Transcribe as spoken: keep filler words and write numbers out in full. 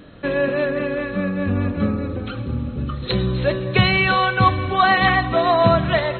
Sé que yo no puedo recordar.